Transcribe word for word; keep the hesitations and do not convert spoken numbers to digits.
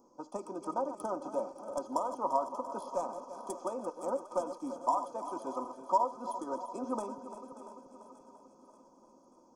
has taken a dramatic turn today as Miser Hart took the stand to claim that Eric Klensky's botched exorcism caused the spirit's inhumane